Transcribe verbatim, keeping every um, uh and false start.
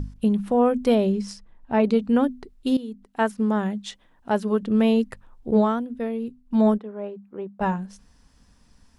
In four days I did not eat as much as would make one very moderate repast.